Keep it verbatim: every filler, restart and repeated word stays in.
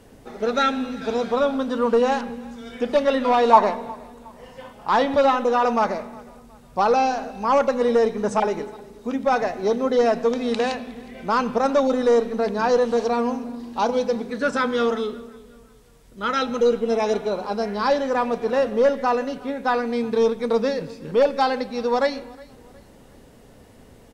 பிரதம மந்திரியுடைய திட்டங்களின் வாயிலாக ஐம்பது ஆண்டு காலமாக பல மாவட்டங்களில் இருக்கின்ற சாலைகள், குறிப்பாக என்னுடைய தொகுதியில் நான் பிறந்த ஊரில் இருக்கின்ற ஞாயிறு என்ற கிராமம் அருமை தம்பி கிருஷ்ணசாமி அவர்கள் நாடாளுமன்ற உறுப்பினராக இருக்கிறார். அந்த ஞாயிறு கிராமத்தில் மேல் காலனி கீழ் காலனி என்று இருக்கின்றது. மேல் காலனிக்கு இதுவரை